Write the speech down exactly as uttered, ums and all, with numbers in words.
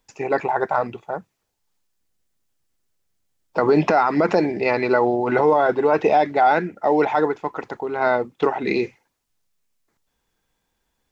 استهلاك الحاجات عنده، فاهم؟ طب انت عامة يعني لو اللي هو دلوقتي قاعد جعان، اول حاجة بتفكر تاكلها بتروح لايه؟